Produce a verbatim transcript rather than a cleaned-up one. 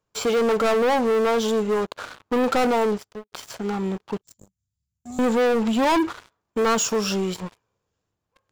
сиреноголовый у нас живет. Он никогда не встретится нам на пути. Мы его убьем, нашу жизнь.